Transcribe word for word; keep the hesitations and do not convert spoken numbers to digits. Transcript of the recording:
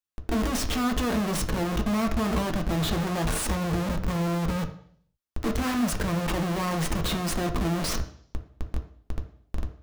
In this charter and this code, not one occupant shall be left standing upon another. The time has come for the wise to choose their course.